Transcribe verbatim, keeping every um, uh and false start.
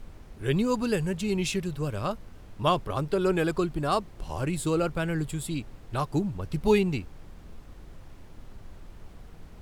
Renewable energy initiative ద్వారా మా ప్రాంతంలో నెలకొల్పిన భారీ సోలార్ ప్యానెళ్లు చూసి నాకు మతిపోయింది.